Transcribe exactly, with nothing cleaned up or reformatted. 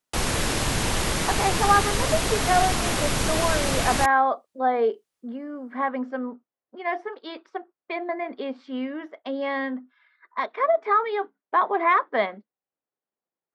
Okay, so I remember you telling me this story about like you having some, you know, some i- some feminine issues, and uh, kind of tell me about what happened.